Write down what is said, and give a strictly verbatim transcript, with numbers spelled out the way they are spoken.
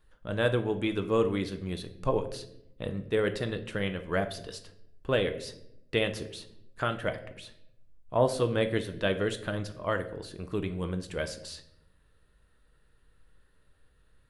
Another will be the votaries of music, poets, and their attendant train of rhapsodists, players, dancers, contractors, also makers of diverse kinds of articles, including women's dresses.